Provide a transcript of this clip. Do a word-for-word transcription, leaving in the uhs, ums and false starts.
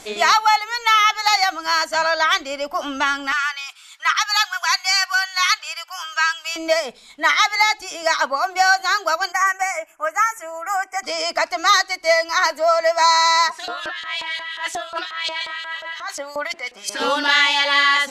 يا أول من نعبلا يا مغاسل عندي لكم باناني نعبلا مغني بون عندي لكم بان مني نعبلا تيغا بوم بيوزان غوان دامي وزان سورو تتي كتمات تنغازولبا سورمايا سورمايا سورو تتي سورمايا